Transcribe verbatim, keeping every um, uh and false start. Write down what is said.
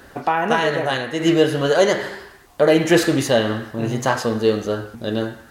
पाएन पाएन पाएन त्यति बेरसम्म चाहिँ होइन एउटा इन्ट्रेस्टको विषय हो भनेपछि चासो हुन्छै हुन्छ होइन